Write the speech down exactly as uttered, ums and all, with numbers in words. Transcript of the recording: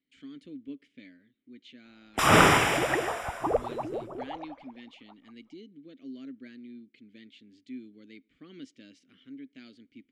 Toronto Book Fair, which uh, was a brand new convention, and they did what a lot of brand new conventions do, where they promised us one hundred thousand people